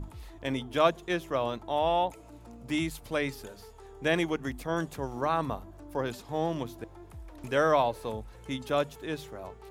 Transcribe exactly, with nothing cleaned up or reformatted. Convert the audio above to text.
and he judged Israel in all these places. Then he would return to Ramah, for his home was there. There also he judged Israel.